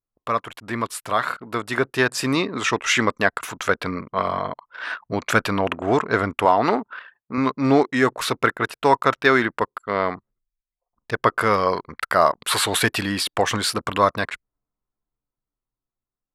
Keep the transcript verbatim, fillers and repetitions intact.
операторите да имат страх да вдигат тия цени, защото ще имат някакъв ответен, а, ответен отговор, евентуално, но, но и ако се прекрати този картел или пък а, те пък а, така са се усетили и почнали се да предлагат някакви